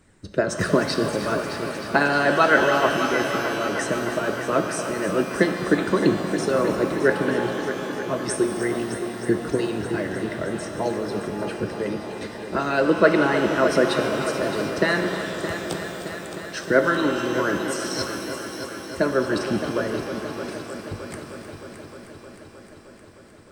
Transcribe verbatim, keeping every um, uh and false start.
This past collection I bought. Uh, I bought it raw off eBay for like seventy-five bucks, and it looked pretty, pretty clean. So I could recommend, obviously, grading your clean I R A cards. All those are pretty much worth grading. Uh, it looked like a nine outside challenge. Schedule ten. Trevor Lawrence. Kind of a risky play.